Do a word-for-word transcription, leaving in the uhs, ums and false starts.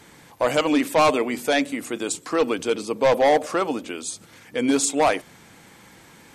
Our Heavenly Father, we thank you for this privilege that is above all privileges in this life.